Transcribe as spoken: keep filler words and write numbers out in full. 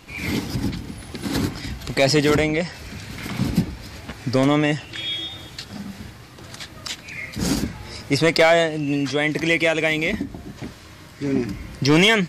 तो कैसे जोड़ेंगे? दोनों में इसमें क्या जॉइंट के लिए क्या लगाएंगे? यूनियन। जूनियन